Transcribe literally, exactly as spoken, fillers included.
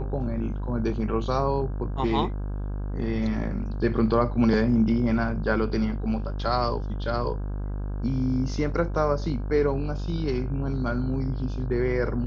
con el, con el delfín rosado porque eh, de pronto las comunidades indígenas ya lo tenían como tachado, fichado, y siempre ha estado así, pero aún así es un animal muy difícil de ver,